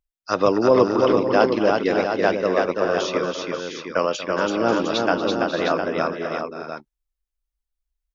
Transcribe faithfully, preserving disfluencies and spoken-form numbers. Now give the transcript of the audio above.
Avalua l'oportunitat i la viabilitat de la reparació, relacionant-la amb l'estat material real.